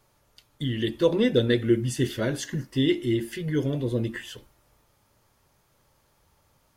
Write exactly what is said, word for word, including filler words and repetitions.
Il est orné d'un aigle bicéphale sculpté et figurant dans un écusson.